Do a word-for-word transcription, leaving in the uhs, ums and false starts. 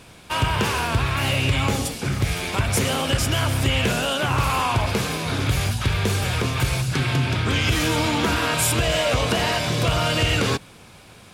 Until there's nothing at all. You might smell that burning